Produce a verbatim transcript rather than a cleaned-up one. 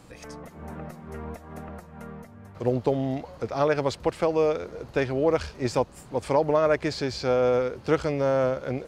ligt. Rondom het aanleggen van sportvelden tegenwoordig is dat wat vooral belangrijk is, is uh, terug een, uh, een